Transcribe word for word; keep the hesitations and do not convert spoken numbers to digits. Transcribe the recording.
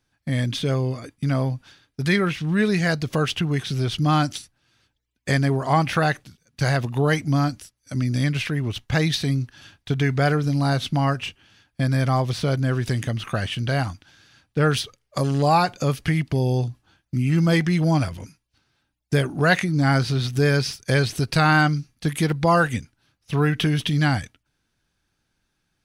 And so, you know, the dealers really had the first two weeks of this month, and they were on track to have a great month. I mean, the industry was pacing to do better than last March, and then all of a sudden everything comes crashing down. There's a lot of people, you may be one of them, that recognizes this as the time to get a bargain through Tuesday night.